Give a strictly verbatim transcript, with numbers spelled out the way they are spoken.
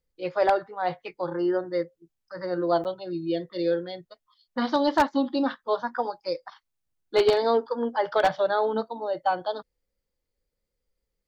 eh, fue la última vez que corrí donde, pues en el lugar donde vivía anteriormente. Entonces son esas últimas cosas como que le lleven al, al corazón a uno como de tanta